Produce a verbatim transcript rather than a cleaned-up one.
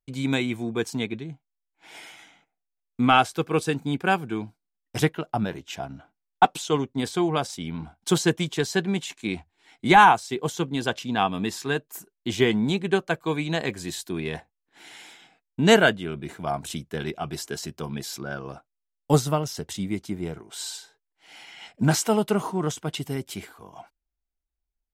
Vidíme ji vůbec někdy? Má stoprocentní pravdu, řekl Američan. Absolutně souhlasím. Co se týče sedmičky, já si osobně začínám myslet, že nikdo takový neexistuje. Neradil bych vám, příteli, abyste si to myslel. Ozval se přívětivě Rus. Nastalo trochu rozpačité ticho.